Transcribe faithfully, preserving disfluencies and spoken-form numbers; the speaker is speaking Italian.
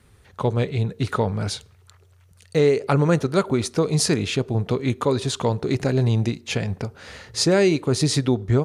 come in e-commerce. E al momento dell'acquisto inserisci appunto il codice sconto Italianindie cento. Se hai qualsiasi dubbio